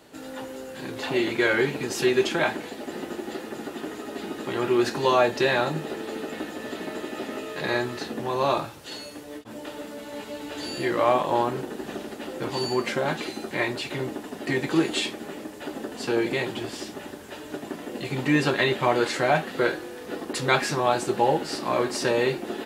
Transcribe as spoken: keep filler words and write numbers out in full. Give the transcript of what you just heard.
And here you go, you can see the track. What you want to do is glide down, and voila. You are on the hoverboard track and you can do the glitch. So again, just you can do this on any part of the track, but to maximize the bolts, I would say